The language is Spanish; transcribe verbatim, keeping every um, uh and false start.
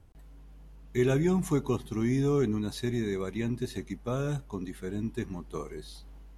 El avión fue construido en una serie de variantes equipadas con diferentes motores.